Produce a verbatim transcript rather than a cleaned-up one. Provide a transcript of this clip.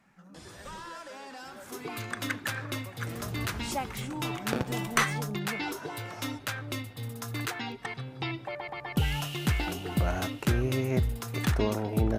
Chaque jour, nous devons dire non. Bakit? Ito ang hina.